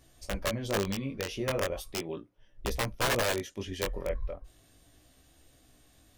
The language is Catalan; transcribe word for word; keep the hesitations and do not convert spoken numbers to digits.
Els tancaments de domini d'eixida de vestíbul i estan fora de la disposició correcta.